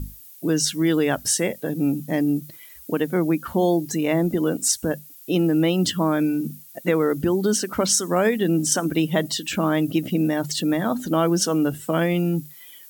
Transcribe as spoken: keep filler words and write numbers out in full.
was really upset and, and whatever. We called the ambulance, but in the meantime, there were builders across the road and somebody had to try and give him mouth to mouth. And I was on the phone